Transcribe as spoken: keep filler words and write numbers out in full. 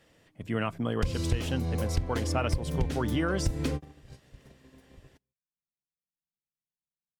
If you are not familiar with ShipStation, they've been supporting Side Hustle School for years.